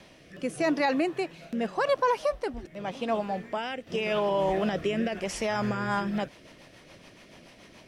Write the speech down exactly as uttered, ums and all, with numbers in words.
Que sean realmente mejores para la gente, pues. Me imagino como un parque o una tienda que sea más natural.